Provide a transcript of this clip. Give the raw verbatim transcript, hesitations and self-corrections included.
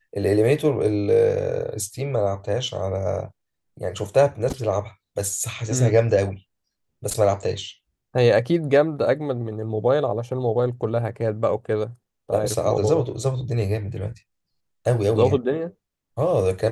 الاليميتور الستيم ما لعبتهاش على، يعني شفتها ناس بتلعبها بس حاسسها امم جامده قوي، بس ما لعبتهاش. هي اكيد جامده اجمد من الموبايل علشان الموبايل كلها هاكات بقى وكده، انت لا بس عارف الموضوع ده. ظبطوا ظبطوا الدنيا جامد دلوقتي، قوي قوي ظبط يعني. الدنيا. اه ده كان